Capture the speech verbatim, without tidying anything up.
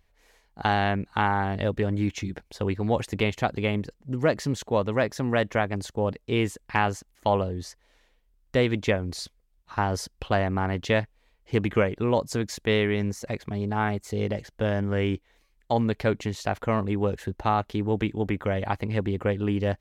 Um, and it'll be on YouTube, so we can watch the games, track the games. The Wrexham squad, the Wrexham Red Dragon squad is as follows. David Jones as player manager. He'll be great. Lots of experience, ex-Man United, ex-Burnley, on the coaching staff, currently works with Parky, will be will be great. I think he'll be a great leader